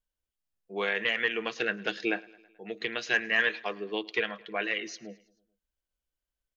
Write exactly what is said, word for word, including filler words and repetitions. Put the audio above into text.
ونعمل له مثلا دخله، وممكن مثلا نعمل حظاظات كده مكتوب عليها اسمه.